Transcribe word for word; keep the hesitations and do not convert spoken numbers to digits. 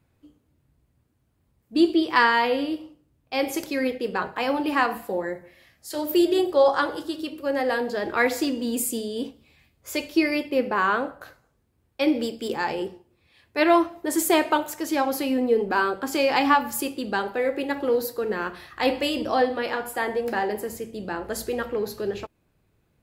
B P I, and Security Bank. I only have four. So, feeling ko, ang ikikip ko na lang dyan, R C B C, Security Bank, and B P I. Pero, nasa-sepangs kasi ako sa Union Bank. Kasi I have Citibank, pero pina-close ko na. I paid all my outstanding balance sa Citibank, tapos pina-close ko na siya.